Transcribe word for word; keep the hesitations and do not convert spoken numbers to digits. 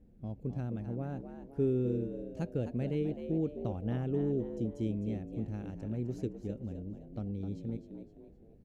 อ๋อคุณทาหมายความว่าคือถ้าเกิดไม่ได้พูดต่อหน้าลูกจริงๆเนี่ยคุณทาอาจจะไม่รู้สึกเยอะเหมือนตอนนี้ใช่ไหม